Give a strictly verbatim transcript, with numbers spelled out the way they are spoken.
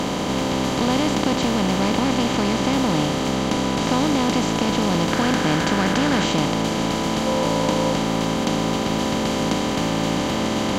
Let us put you in the right R V for your family. Call now to schedule an appointment to our dealership.